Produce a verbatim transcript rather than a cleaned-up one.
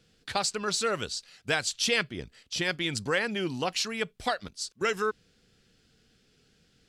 customer service. That's Champion. Champion's brand new luxury apartments. River.